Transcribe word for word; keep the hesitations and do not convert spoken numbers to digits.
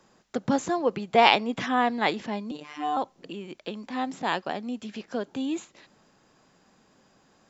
the person will be there anytime like if I need help in in times like I got any difficulties